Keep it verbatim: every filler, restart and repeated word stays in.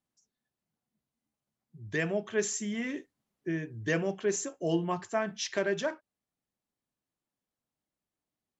demokrasiyi e, demokrasi olmaktan çıkaracak